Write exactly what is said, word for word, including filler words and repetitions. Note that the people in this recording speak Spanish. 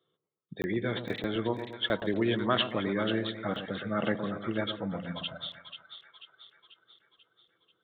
Debido a este sesgo, se atribuyen más cualidades a las personas reconocidas como densas.